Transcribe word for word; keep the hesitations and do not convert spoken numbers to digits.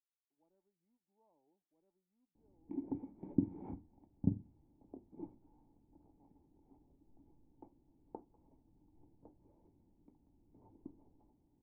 whatever you grow, whatever you build.